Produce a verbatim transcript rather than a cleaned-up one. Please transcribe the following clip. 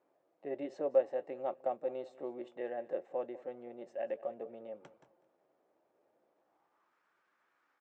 They did so by setting up companies through which they rented four different units at the condominium.